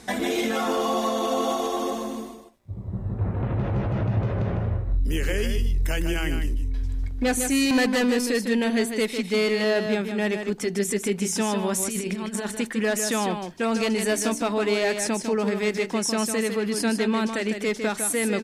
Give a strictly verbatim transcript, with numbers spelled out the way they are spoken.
Mireille Kanyangi. Merci madame, monsieur de nous rester fidèles. Bienvenue à l'écoute de cette édition. Voici les grandes articulations. L'organisation Parole et Action pour le réveil des consciences et l'évolution des mentalités par S E M